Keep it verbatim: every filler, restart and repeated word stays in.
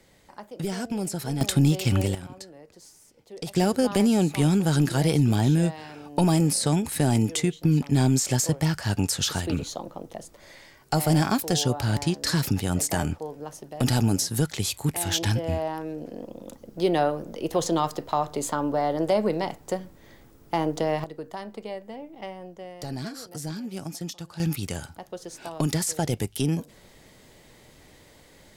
Wir haben uns auf einer Tournee kennengelernt. Ich glaube, Benny und Björn waren gerade in Malmö, um einen Song für einen Typen namens Lasse Berghagen zu schreiben. Auf einer Aftershow-Party trafen wir uns dann und haben uns wirklich gut verstanden. Danach sahen wir uns in Stockholm wieder. Und das war der Beginn